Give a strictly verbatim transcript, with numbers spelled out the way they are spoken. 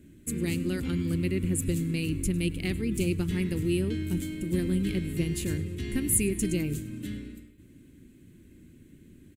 Wrangler Unlimited has been made to make every day behind the wheel a thrilling adventure. Come see it today.